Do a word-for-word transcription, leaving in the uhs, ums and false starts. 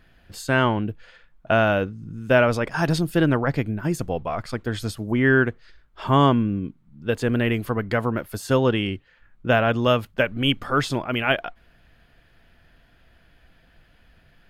sound uh, that I was like, ah, it doesn't fit in the recognizable box. Like there's this weird hum that's emanating from a government facility that I'd love, that me personally, I mean, I